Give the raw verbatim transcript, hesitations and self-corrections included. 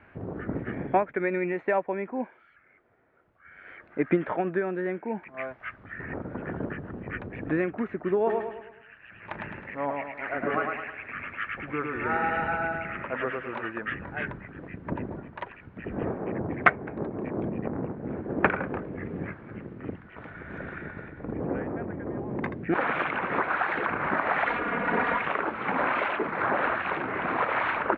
Oh, je te mets une Winchester en premier coup. Et puis une trente-deux en deuxième coup. Ouais. Deuxième coup, c'est coup droit. Non, à droite. Coup gauche, le deuxième. À gauche, le deuxième. Non.